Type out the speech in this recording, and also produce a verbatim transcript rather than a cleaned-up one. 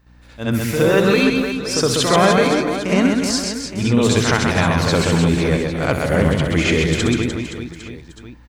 And thirdly, subscribing, and you can also track it down on social media. I'd very much appreciate a tweet.